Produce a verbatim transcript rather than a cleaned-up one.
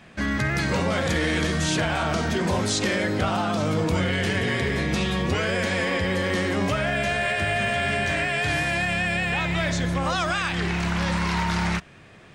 Go ahead and shout, you won't scare God away. Way, way. God bless you, folks. All right.